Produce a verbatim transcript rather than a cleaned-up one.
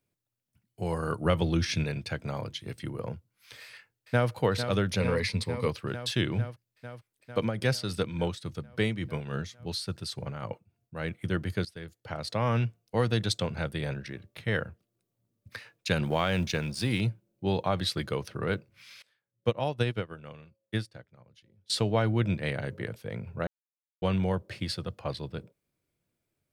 or revolution in technology, if you will. Now, of course, now, other generations now, will go through now, it too, now, now, now, but my guess now, is that most of the baby boomers will sit this one out, right? Either because they've passed on or they just don't have the energy to care. Gen Y and Gen Z will obviously go through it, but all they've ever known is technology. So why wouldn't A I be a thing, right? One more piece of the puzzle that